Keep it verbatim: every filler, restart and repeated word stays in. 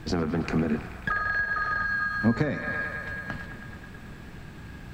has never been committed. Okay.